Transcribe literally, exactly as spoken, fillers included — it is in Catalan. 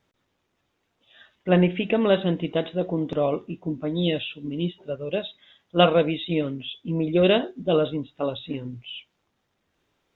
Planifica amb les entitats de control i companyies subministradores les revisions i millora de les instal·lacions.